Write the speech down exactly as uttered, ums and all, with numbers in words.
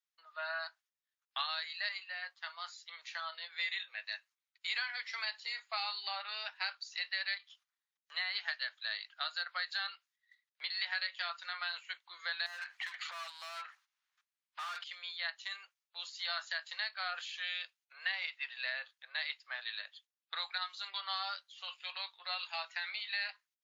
və ailə ilə təmas imkanı verilmədən İran hökuməti fəalları həbs edərək nəyi hədəfləyir? Azərbaycan Milli Hərəkatına mənsub qüvvələr, türk fəallar hakimiyyətin bu siyasətinə qarşı nə edirlər, nə etməlilər? Proqramımızın qonağı sosiolog Ural Hatəmi ilə